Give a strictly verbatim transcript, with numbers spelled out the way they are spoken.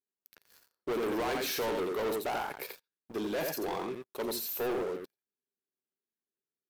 When the right shoulder goes back, the left one comes forward.